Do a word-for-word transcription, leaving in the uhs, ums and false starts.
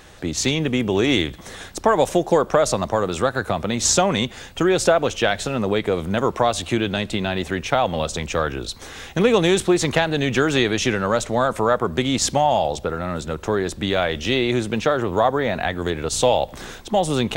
Be seen to be believed. It's part of a full court press on the part of his record company, Sony, to reestablish Jackson in the wake of never prosecuted nineteen ninety-three child molesting charges. In legal news, police in Camden, New Jersey have issued an arrest warrant for rapper Biggie Smalls, better known as Notorious B I G, who's been charged with robbery and aggravated assault. Smalls was in